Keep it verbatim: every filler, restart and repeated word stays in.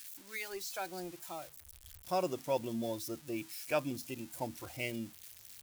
really struggling to cope. Part of the problem was that the governments didn't comprehend